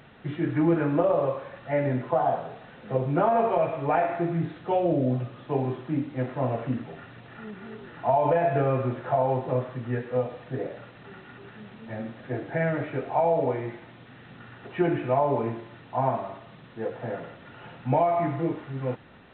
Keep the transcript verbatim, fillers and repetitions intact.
We should do it in love and in private. Because none of us like to be scolded, so to speak, in front of people. Mm-hmm. All that does is cause us to get upset. And, and parents should always, children should always honor their parents. Mark your books.